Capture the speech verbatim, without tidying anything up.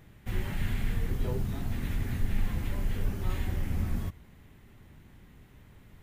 Jauh.